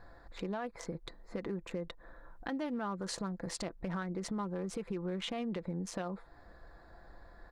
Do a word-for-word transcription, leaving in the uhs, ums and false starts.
"She likes it," said Uhtred, and then rather slunk a step behind his mother as if he were ashamed of himself.